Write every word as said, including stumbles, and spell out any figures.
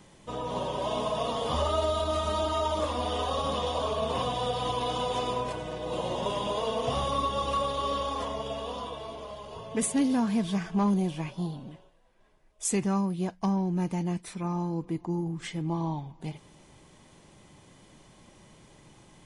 بسم الله الرحمن الرحیم. صدای آمدنت را به گوش ما بر